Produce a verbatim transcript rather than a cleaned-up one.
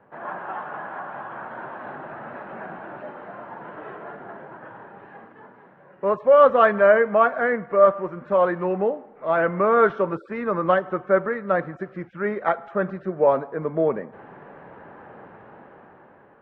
Well, as far as I know, my own birth was entirely normal. I emerged on the scene on the ninth of February nineteen sixty-three at twenty to one in the morning.